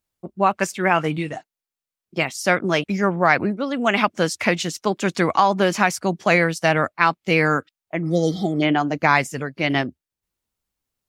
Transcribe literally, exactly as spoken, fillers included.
Walk us through how they do that. Yes, certainly. You're right. We really want to help those coaches filter through all those high school players that are out there and really hone in on the guys that are going to